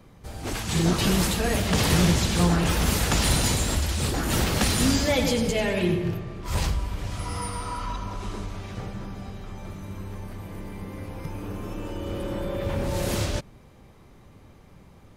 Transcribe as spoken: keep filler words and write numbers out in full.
Blue team's turret has been destroyed. Legendary.